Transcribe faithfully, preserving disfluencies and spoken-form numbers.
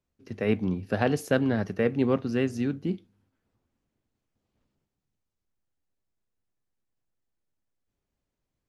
تتعبني، فهل السمنة هتتعبني برضو زي الزيوت دي؟